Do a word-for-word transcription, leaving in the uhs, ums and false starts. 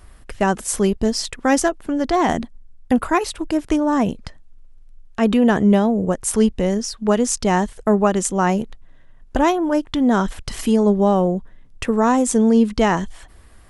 If thou sleepest, rise up from the dead, and Christ will give thee light. I do not know what sleep is, what is death, or what is light, but I am waked enough to feel a woe, to rise and leave death,